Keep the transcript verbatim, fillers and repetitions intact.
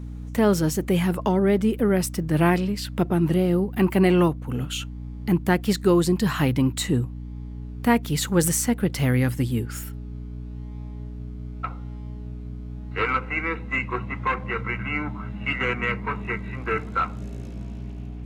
tells us that they have already arrested Rallis, Papandreou, and Kanelopoulos, and Takis goes into hiding too. Takis was the secretary of the youth.